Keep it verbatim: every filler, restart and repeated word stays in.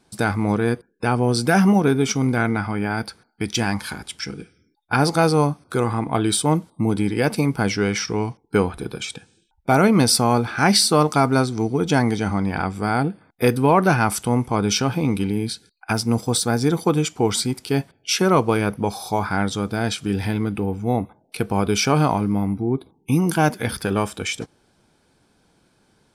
ده مورد، دوازده موردشون در نهایت به جنگ ختم شده. از قضا گراهام آلیسون مدیریت این پژوهش رو به عهده داشته. برای مثال هشت سال قبل از وقوع جنگ جهانی اول، ادوارد هفتم پادشاه انگلیس از نخست وزیر خودش پرسید که چرا باید با خواهرزاده‌اش ویلهلم دوم که پادشاه آلمان بود اینقدر اختلاف داشته.